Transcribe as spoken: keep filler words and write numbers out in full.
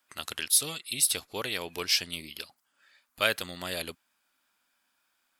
на крыльцо, и с тех пор я его больше не видел. Поэтому моя любовь